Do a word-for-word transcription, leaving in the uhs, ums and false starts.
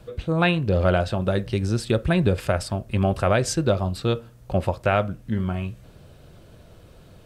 plein de relations d'aide qui existent. Il y a plein de façons. Et mon travail, c'est de rendre ça confortable, humain,